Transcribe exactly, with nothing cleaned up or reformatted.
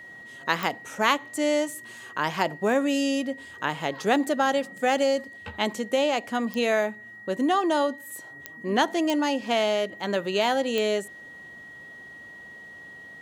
I had practiced, I had worried, I had dreamt about it, fretted, and today I come here with no notes, nothing in my head, and the reality is